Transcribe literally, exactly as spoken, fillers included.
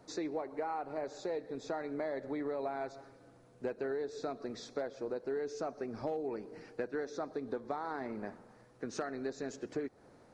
see what God has said concerning marriage, we realize that there is something special, that there is something holy, that there is something divine concerning this institution.